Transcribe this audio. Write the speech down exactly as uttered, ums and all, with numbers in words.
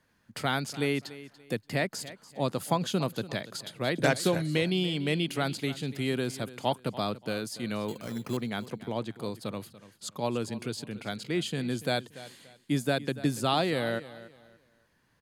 translate the text or the function of the text, right? That's so many, many translation theorists have talked about this, you know, including anthropological sort of scholars interested in translation, is that is that the desire